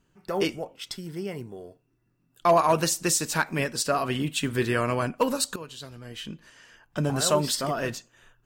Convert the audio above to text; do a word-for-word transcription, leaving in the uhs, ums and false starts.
don't it, watch T V anymore. Oh, oh, this this attacked me at the start of a YouTube video, and I went, "Oh, that's gorgeous animation," and then I the song started. Skip.